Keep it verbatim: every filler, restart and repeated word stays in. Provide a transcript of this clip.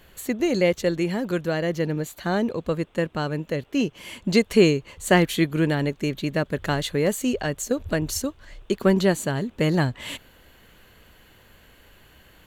ਸਿੱਧੇ ਲੈ ਚਲਦੇ ਹਾਂ ਗੁਰਦੁਆਰਾ ਜਨਮ ਅਸਥਾਨ, ਉਹ ਪਵਿੱਤਰ ਪਾਵਨ ਧਰਤੀ ਜਿੱਥੇ ਸਾਹਿਬ ਸ਼੍ਰੀ ਗੁਰੂ ਨਾਨਕ ਦੇਵ ਜੀ ਦਾ ਪ੍ਰਕਾਸ਼ ਹੋਇਆ ਸੀ ਅੱਜ ਤੋਂ ਪੰਜ ਸੌ ਇਕਵੰਜਾ ਸਾਲ ਪਹਿਲਾਂ।